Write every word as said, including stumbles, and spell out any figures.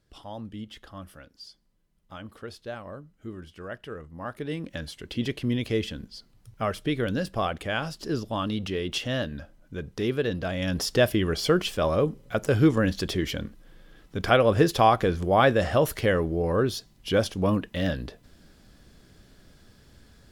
Palm Beach Conference. I'm Chris Dower, Hoover's Director of Marketing and Strategic Communications. Our speaker in this podcast is Lonnie J. Chen, the David and Diane Steffi Research Fellow at the Hoover Institution. The title of his talk is Why the Healthcare Wars Just Won't End.